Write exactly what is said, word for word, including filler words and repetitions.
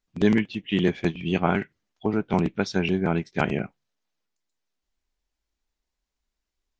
démultiplie l'effet du virage, projetant les passagers vers l'extérieur.